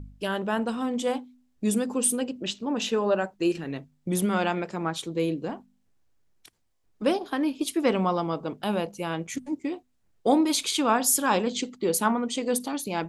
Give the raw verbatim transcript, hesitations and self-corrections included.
Yani ben daha önce yüzme kursuna gitmiştim ama şey olarak değil, hani yüzme öğrenmek amaçlı değildi. Ve hani hiçbir verim alamadım. Evet yani çünkü on beş kişi var sırayla çık diyor. Sen bana bir şey göstersin yani